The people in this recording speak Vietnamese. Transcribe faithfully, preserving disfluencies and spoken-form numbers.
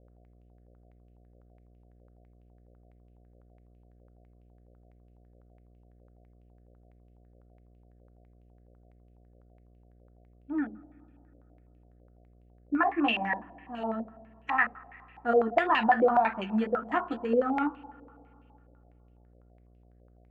Ừm. Mát mẻ hả? Ờ, à, ừ, tức là bật điều hòa phải nhiệt độ thấp một tí, đúng không?